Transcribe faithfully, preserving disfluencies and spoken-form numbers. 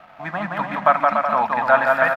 movimento biopartito che dà l'effetto